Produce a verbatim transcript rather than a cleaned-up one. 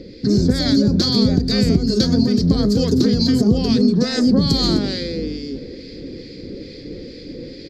ten, nine, eight, seven, six, five, four, three, two, one, grand prize.